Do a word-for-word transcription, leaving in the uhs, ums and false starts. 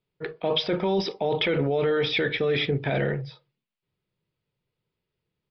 Obstacles altered water circulation patterns.